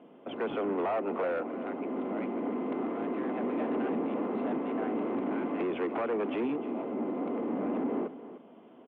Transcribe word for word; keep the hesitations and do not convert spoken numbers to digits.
Grissom, loud and clear. He's reporting a G.